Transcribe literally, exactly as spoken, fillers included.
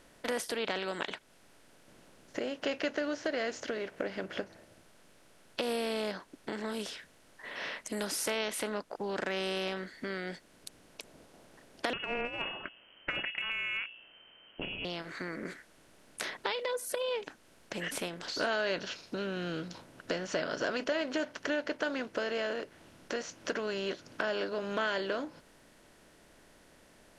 destruir algo malo. Sí, ¿qué, qué te gustaría destruir, por ejemplo? Eh, uy, no sé, se me ocurre. mm, tal, eh, mm, ay, no sé. Pensemos. A ver, mm, pensemos. A mí también, yo creo que también podría de- destruir algo malo.